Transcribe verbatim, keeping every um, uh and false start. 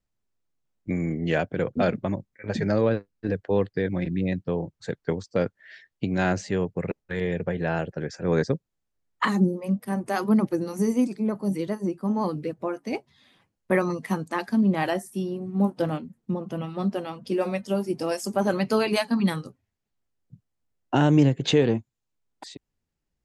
Mm, ya, pero a ver, vamos, relacionado al deporte, movimiento, o sea, ¿te gusta gimnasio, correr, bailar, tal vez algo de eso? A mí me encanta, bueno, pues no sé si lo consideras así como deporte, pero me encanta caminar así un montonón, montonón, montonón, kilómetros y todo eso, pasarme todo el día caminando. Ah, mira, qué chévere.